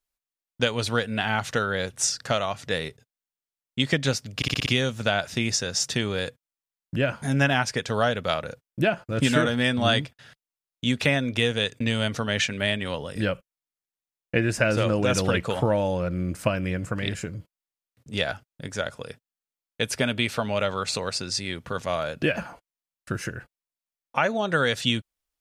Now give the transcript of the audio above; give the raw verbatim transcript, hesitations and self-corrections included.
that was written after its cutoff date. You could just g- give that thesis to it. Yeah. And then ask it to write about it. Yeah, that's true. You know true. what I mean? Mm-hmm. Like, you can give it new information manually. Yep. It just has so no way to like cool. crawl and find the information. Yeah, exactly. It's going to be from whatever sources you provide. Yeah, for sure. I wonder if you